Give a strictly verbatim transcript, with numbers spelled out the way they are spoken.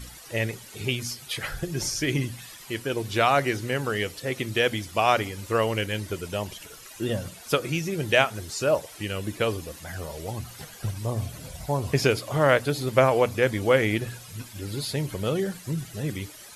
and he's trying to see if it'll jog his memory of taking Debbie's body and throwing it into the dumpster. Yeah. So he's even doubting himself, you know, because of the marijuana. The marijuana. He says, all right, this is about what Debbie weighed. Does this seem familiar? Hmm, maybe.